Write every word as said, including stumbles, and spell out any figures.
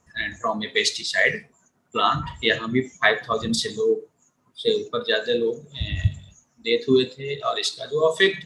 and from a pesticide plant। यहाँ भी five thousand से लोग से ऊपर ज़्यादा लोग डेथ हुए थे और इसका जो इफेक्ट